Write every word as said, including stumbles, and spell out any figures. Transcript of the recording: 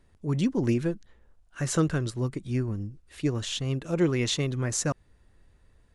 Would you believe it? I sometimes look at you and feel ashamed, utterly ashamed of myself.